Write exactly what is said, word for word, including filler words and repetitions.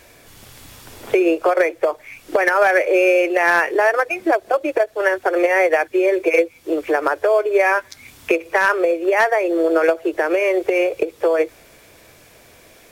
Sí, correcto. Bueno, a ver, eh, la, la dermatitis atópica es una enfermedad de la piel que es inflamatoria, que está mediada inmunológicamente. Esto es